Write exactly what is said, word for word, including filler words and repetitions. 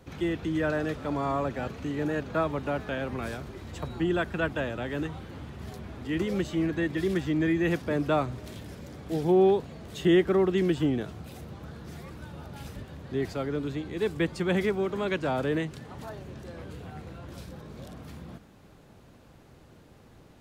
के टी वाले ने कमाल करती, कहने एड्डा वड्डा टायर बनाया, छब्बी लख का टायर आ, कहने जिहड़ी मशीन ते जिहड़ी मशीनरी दे पैंदा ओह छे करोड़ की मशीन आ। देख सकते हो तुसीं, इहदे विच बह के फोटोआं खिचा रहे ने।